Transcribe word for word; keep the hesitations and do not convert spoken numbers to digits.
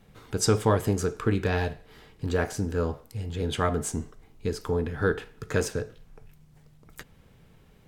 But so far, things look pretty bad in Jacksonville, and James Robinson is going to hurt because of it.